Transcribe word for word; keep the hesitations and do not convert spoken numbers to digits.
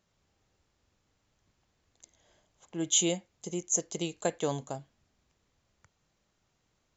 включи тридцать три котенка